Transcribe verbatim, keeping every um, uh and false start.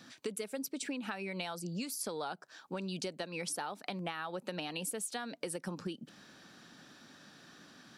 The difference between how your nails used to look when you did them yourself and now with the Mani system is a complete